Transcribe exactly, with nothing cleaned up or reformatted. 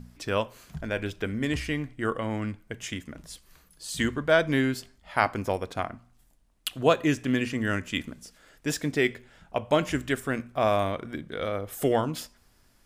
detail, and that is diminishing your own achievements. Super bad news, happens all the time. What is diminishing your own achievements? This can take a bunch of different uh, uh, forms.